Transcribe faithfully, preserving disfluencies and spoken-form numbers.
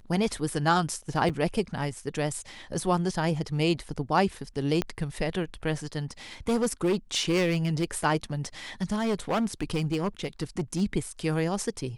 When it was announced that I recognised the dress as one that I had made for the wife of the late Confederate President, there was great cheering and excitement, and I at once became the object of the deepest curiosity.